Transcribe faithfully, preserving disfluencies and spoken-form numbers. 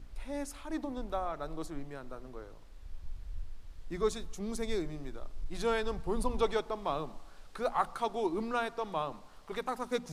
태살이 돋는다라는 것을 의미한다는 거예요. 이것이 중생의 의미입니다. 이전에는 본성적이었던 마음, 그 악하고 음란했던 마음, 그렇게 딱딱하게